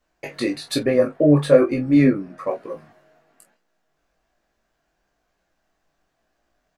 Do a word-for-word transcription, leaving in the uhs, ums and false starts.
suspected to be an autoimmune problem.